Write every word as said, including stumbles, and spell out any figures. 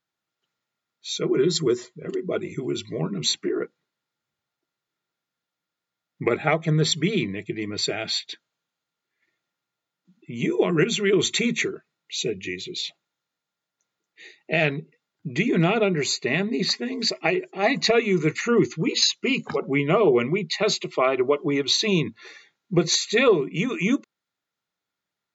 So it is with everybody who is born of spirit. But how can this be? Nicodemus asked. You are Israel's teacher, said Jesus. And do you not understand these things? I, I tell you the truth. We speak what we know, and we testify to what we have seen. But still, you, you